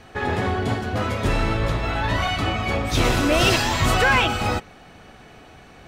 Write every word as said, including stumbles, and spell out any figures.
Give me strength!